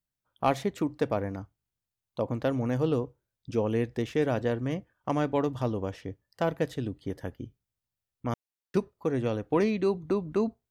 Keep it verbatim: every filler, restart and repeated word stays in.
আর সে ছুটতে পারে না। তখন তার মনে হলো, জলের দেশে রাজার মেয়ে আমায় বড় ভালোবাসে, তার কাছে লুকিয়ে থাকি। মা চুপ করে জলে পড়েই ডুব ডুব ডুব